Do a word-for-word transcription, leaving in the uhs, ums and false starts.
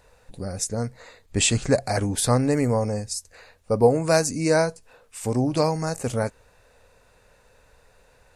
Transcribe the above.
و اصلا به شکل عروسان نمیمانست و با اون وضعیت فرود آمد رد